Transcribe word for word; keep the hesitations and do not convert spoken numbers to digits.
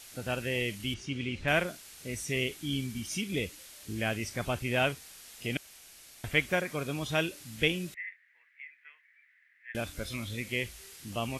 tratar de visibilizar ese invisible, la discapacidad que no afecta, recordemos, al veinte por ciento de las personas. Así que vamos